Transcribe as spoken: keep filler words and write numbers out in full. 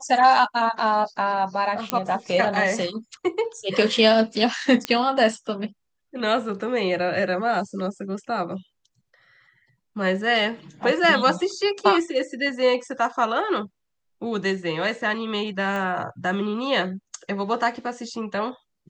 será a, a, a A baratinha da feira, Hopscar, não é. sei. Sei que eu tinha, tinha, tinha uma dessa também. Nossa, eu também, era, era massa, nossa, eu gostava. Mas é. Pois é, vou Aqui, assistir aqui pá, esse, esse desenho aí que você tá falando. O desenho, esse anime aí da, da menininha. Eu vou botar aqui pra assistir então.